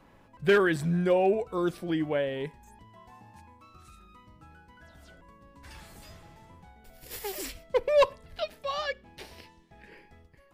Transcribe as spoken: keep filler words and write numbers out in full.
There is no earthly way.